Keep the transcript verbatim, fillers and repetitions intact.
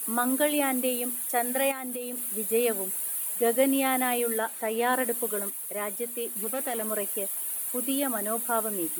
മംഗൾയാന്റെയും ചന്ദ്രയാന്റെയും വിജയവും ഗഗൻയാനായുള്ള തയ്യാറെടുപ്പുകളും രാജ്യത്തെ യുവതലമുറയ്ക്ക് പുതിയ മനോഭാവമേകി.